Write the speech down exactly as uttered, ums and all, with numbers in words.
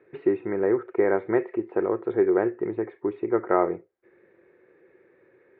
siis, mille juht keeras Metskitsale otsasõidu vältimiseks bussiga kraavi.